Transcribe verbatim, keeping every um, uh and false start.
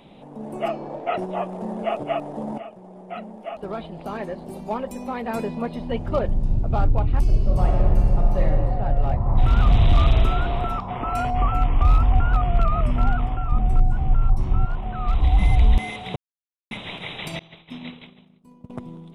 The Russian scientists wanted to find out as much as they could about what happened to life up there in the satellite.